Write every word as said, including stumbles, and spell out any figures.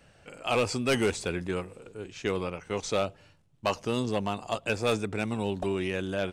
arasında gösteriliyor şey olarak. Yoksa baktığın zaman esas depremin olduğu yerler